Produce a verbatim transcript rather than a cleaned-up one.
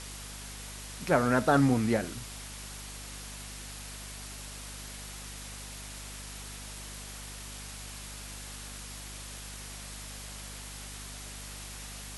Claro, no era tan mundial.